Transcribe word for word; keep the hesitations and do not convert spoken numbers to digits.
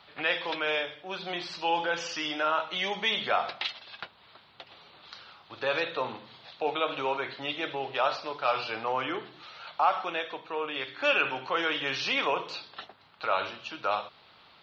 nekome uzmi svoga sina i ubij ga. U devetom poglavlju ove knjige Bog jasno kaže Noju, ako neko prolije krv u kojoj je život, tražit ću da